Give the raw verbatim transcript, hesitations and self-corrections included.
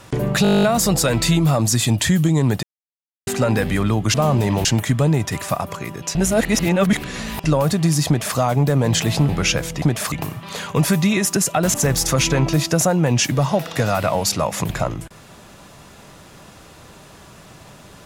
Klaas und sein Team haben sich in Tübingen mit Wissenschaftlern der biologisch-wahrnehmischen Kybernetik verabredet. Leute, die sich mit Fragen der menschlichen beschäftigen. Mit Frieden. Und für die ist es alles selbstverständlich, dass ein Mensch überhaupt geradeaus laufen kann.